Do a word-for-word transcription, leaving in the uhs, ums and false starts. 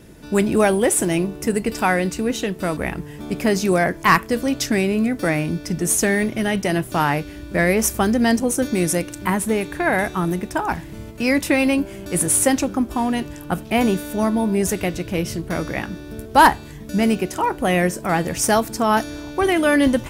when you are listening to the Guitar Intuition program, because you are actively training your brain to discern and identify various fundamentals of music as they occur on the guitar. Ear training is a central component of any formal music education program. But many guitar players are either self-taught or they learn independently